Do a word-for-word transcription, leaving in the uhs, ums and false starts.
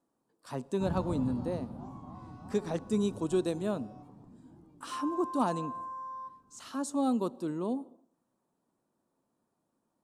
갈등을 하고 있는데 그 갈등이 고조되면 아무것도 아닌 사소한 것들로